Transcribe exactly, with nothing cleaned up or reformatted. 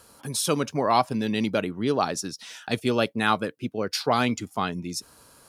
And so much more often than anybody realizes, I feel like now that people are trying to find these